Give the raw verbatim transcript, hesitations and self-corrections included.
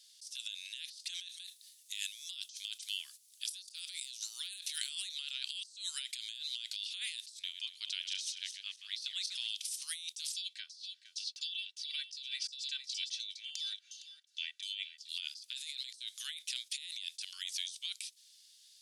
to the next commitment, and much, much more. If this topic is right up your alley, might I also recommend Michael Hyatt's new book, which I just picked up recently, called Free to Focus, the Total Productivity System to Achieve More by Doing Less. I think it makes a great companion to Marithu's book.